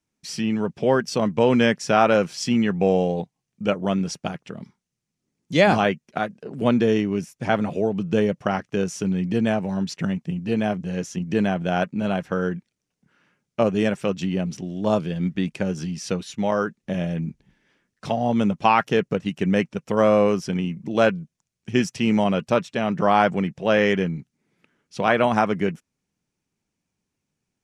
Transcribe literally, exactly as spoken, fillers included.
seen reports on Bo Nix out of Senior Bowl that run the spectrum. Yeah. Like I, one day he was having a horrible day of practice and he didn't have arm strength and he didn't have this and he didn't have that. And then I've heard, oh, the N F L G Ms love him because he's so smart and calm in the pocket, but he can make the throws and he led his team on a touchdown drive when he played. And so I don't have a good